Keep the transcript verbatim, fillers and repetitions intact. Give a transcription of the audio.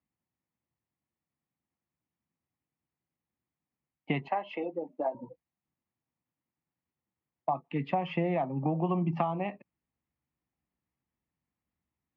Geçen şeye denk geldim. Bak geçen şeye geldim. Google'un bir tane